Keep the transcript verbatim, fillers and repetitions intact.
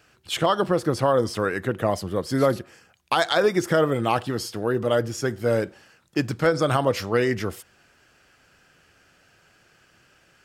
Chicago Press goes hard on the story. It could cost him jobs. See, like, I, I think it's kind of an innocuous story, but I just think that it depends on how much rage or